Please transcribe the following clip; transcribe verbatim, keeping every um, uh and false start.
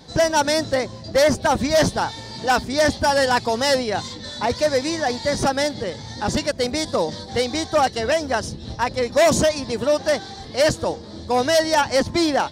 plenamente de esta fiesta, la fiesta de la comedia. Hay que vivirla intensamente, así que te invito, te invito a que vengas, a que goce y disfrute esto. Comedia es vida.